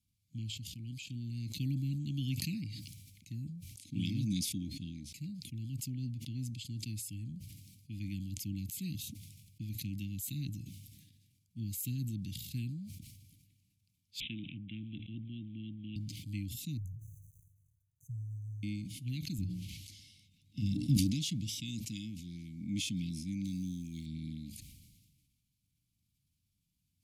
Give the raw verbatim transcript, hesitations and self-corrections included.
ממש החלום של כל אומן אמריקאי, כן? כולם נעשו בפריז. כן, כולם רצו להיות בפריז בשנות ה-עשרים, וגם רצו להצליח, וקלדר עשה את זה. הוא עשה את זה בחן של אדם מאוד מאוד מאוד מאוד מיוחד. הוא היה כזה. העבודה שבחרת, ומי שמאזין לנו